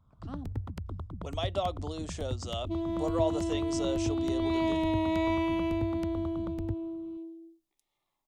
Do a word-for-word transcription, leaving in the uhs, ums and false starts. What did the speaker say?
Calm. When my dog Blue shows up, what are all the things uh, she'll be able to do?